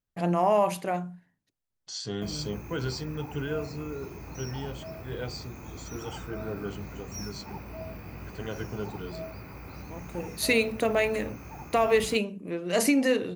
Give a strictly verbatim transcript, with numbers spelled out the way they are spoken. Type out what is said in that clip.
Terra Nostra. Sim, sim. Pois, assim, de natureza, para mim, acho que essa dos Açores acho que foi a melhor viagem que eu já fiz, assim, que tenha a ver com a natureza. Ok. Sim, também, eh, talvez sim. Assim de